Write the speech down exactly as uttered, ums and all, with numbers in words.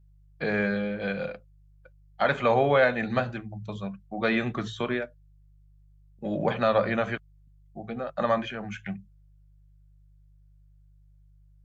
آه، عارف لو هو يعني المهدي المنتظر وجاي ينقذ سوريا و- واحنا رأينا فيه وكده، انا ما عنديش اي مشكلة.